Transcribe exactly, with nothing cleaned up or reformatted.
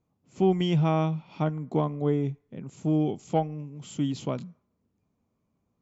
Foo Mee Har Han Guangwei and Foo Fong Swee Suan